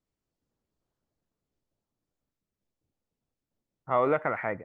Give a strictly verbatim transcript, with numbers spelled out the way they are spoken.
هقول لك على حاجه.